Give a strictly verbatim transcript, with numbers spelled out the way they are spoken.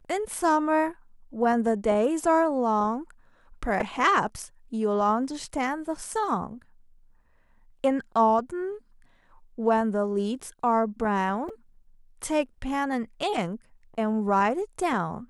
In summer, when the days are long, perhaps you'll understand the song. In autumn, when the leaves are brown, take pen and ink and write it down.